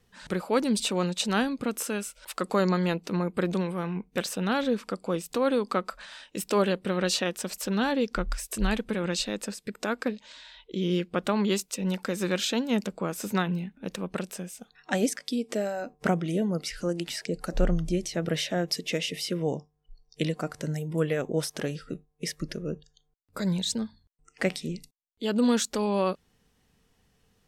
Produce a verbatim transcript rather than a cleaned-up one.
Приходим, с чего начинаем процесс, в какой момент мы придумываем персонажей, в какую историю, как история превращается в сценарий, как сценарий превращается в спектакль. И потом есть некое завершение, такое осознание этого процесса. А есть какие-то проблемы психологические, к которым дети обращаются чаще всего? Или как-то наиболее остро их испытывают? Конечно. Какие? Я думаю, что